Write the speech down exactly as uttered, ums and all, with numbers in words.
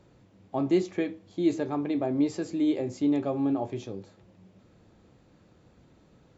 On this trip he is accompanied by Missus Lee and senior government officials